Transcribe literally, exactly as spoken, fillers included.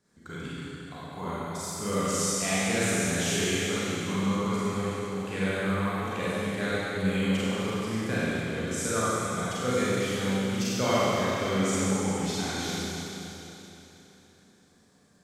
Akkor a Spurs elkezd az első évben úgy gondolkozni, hogy oké, rendben van, akkor kezdjük el minél jobb csapatot építeni, vagy összerakni. Már csak azért is, mert kicsit tartok ettől, hiszen a Popovicsnál is